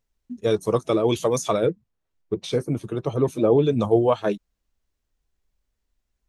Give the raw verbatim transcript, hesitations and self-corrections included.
يعني اتفرجت على اول خمس حلقات. كنت شايف ان فكرته حلوه في الاول، ان هو